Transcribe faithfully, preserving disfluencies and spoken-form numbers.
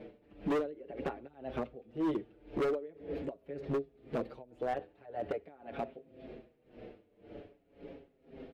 ดูรายละเอียดต่างๆได้นะครับผมที่ ดับเบิลยู ดับเบิลยู ดับเบิลยู ดอท เฟซบุ๊ก ดอท คอม สแลช ไทยแลนด์ ไทก้า นะครับผม